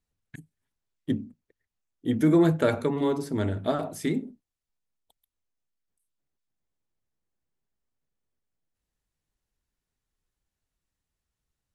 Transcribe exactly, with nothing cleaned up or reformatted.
¿Y, y tú cómo estás? ¿Cómo va tu semana? Ah, ¿sí?